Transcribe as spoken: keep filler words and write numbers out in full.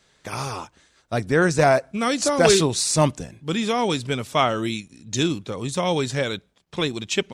God. Like, there's that no, he's special always, something. But he's always been a fiery dude, though. He's always had a played with a chip